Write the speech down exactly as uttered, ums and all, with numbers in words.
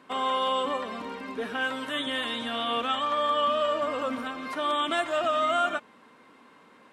به حلقه یاران هم تا ندارم.